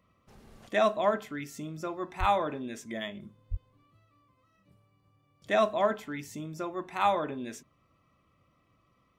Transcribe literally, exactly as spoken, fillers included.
Stealth archery seems overpowered in this game. Stealth archery seems overpowered in this